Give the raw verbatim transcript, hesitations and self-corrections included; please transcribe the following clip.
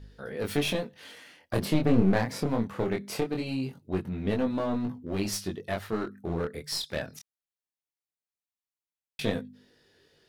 efficient, achieving maximum productivity with minimum wasted effort or expense.